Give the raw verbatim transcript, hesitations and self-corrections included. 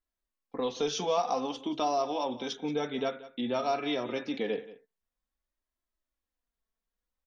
Prozesua adostuta dago hauteskundeak iragarri aurretik ere.